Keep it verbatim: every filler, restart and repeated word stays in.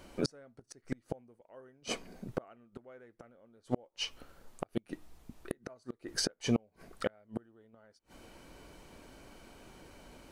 say I'm particularly fond of orange, but the way they've done it on this watch, I think it, it does look exceptional. Um, really, really nice.